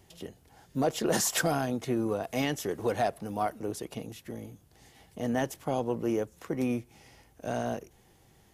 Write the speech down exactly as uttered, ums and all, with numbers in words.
much less trying to uh, answer it, what happened to Martin Luther King's dream. And that's probably a pretty uh,